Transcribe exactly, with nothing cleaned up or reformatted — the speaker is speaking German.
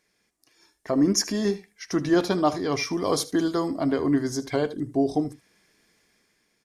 Kaminski studierte nach ihrer Schulausbildung an der Universität in Bochum.